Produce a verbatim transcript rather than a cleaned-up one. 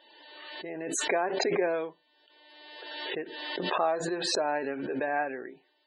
And it's got to go hit the positive side of the battery.